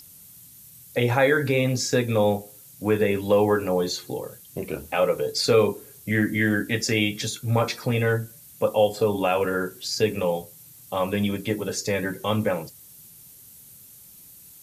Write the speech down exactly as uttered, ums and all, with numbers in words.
a higher gain signal with a lower noise floor okay. out of it. So you're you're it's a just much cleaner but also louder signal um, than you would get with a standard unbalanced.